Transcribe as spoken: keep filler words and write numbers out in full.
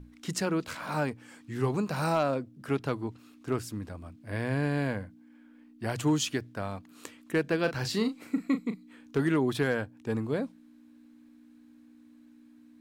기차로 다 유럽은 다 그렇다고 들었습니다만. 에, 야 좋으시겠다. 그랬다가 다시 독일로 오셔야 되는 거예요?